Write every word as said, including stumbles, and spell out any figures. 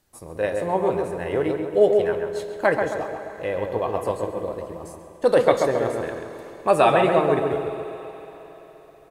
ので、その分ですね、より大きなしっかりとした音が発音することができます。ちょっと比較してみますね。まずアメリカングリップ。